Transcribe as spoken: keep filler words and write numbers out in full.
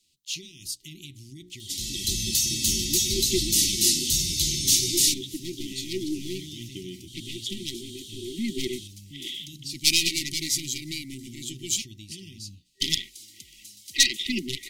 just, and it ripped your these days.